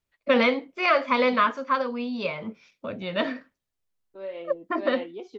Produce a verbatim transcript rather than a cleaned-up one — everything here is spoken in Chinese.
可能这样才能拿出他的威严，我觉得。对对，也许